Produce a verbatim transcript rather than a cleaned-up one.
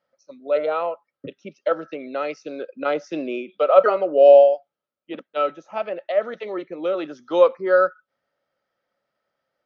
some layout. It keeps everything nice and nice and neat. But up on the wall, you know, just having everything where you can literally just go up here